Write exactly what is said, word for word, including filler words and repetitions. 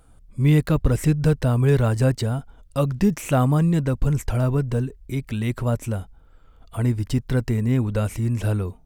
मी एका प्रसिद्ध तामीळ राजाच्या अगदीच सामान्य दफनस्थळाबद्दल एक लेख वाचला आणि विचित्रतेने उदासीन झालो.